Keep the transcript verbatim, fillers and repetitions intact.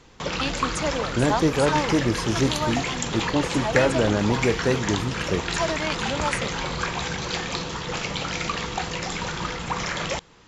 L'intégralité de ces écrits est consultable à la médiathèque de Vitré.